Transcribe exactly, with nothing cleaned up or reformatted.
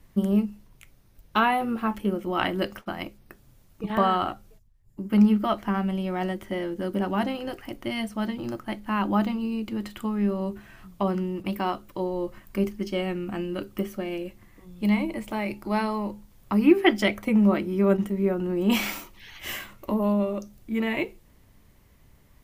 I'm happy with what I look like, Yeah. but when you've got family or relatives, they'll be like, why don't you look like this? Why don't you look like that? Why don't you do a tutorial on makeup or go to the gym and look this way? You know, it's like, well, are you projecting what you want to be on me? Or, you know?